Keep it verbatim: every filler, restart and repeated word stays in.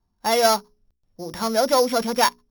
哎呀，无糖苗条小条件，